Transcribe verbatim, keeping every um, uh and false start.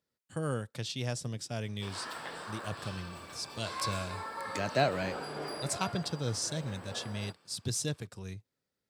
her because she has some exciting news in the upcoming months. But uh, got that right. Let's hop into the segment that she made specifically